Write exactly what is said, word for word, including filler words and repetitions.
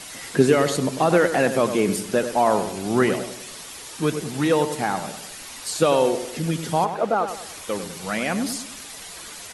Because there are some other N F L games that are real, with real talent. So can we talk about the Rams?